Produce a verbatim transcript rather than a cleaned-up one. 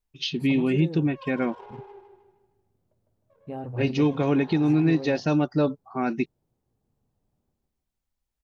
कुछ भी, समझ वही रहे तो हो? मैं कह रहा हूँ। यार भाई भाई जो बट कहो, लेकिन उन्होंने समझो। जैसा मतलब हाँ दिख,